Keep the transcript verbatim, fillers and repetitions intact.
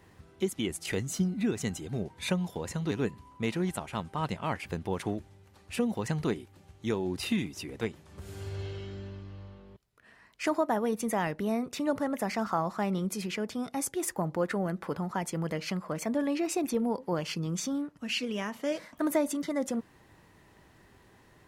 S B S 全新热线节目《生活相对论》，每周一早上八点二十分播出。生活相对，有趣绝对。生活百味尽在耳边，听众朋友们早上好，欢迎您继续收听 S B S 广播中文普通话节目的《生活相对论》热线节目，我是宁欣，我是李亚飞。那么在今天的节目